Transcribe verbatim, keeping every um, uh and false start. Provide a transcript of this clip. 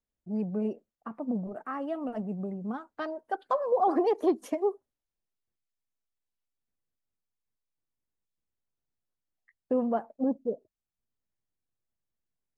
Dibeli apa bubur ayam, lagi beli makan, ketemu sama netizen. Tuh Mbak, lucu.